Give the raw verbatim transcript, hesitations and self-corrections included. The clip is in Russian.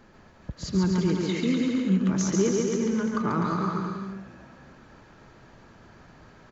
Смотреть фильм непосредственно Каха.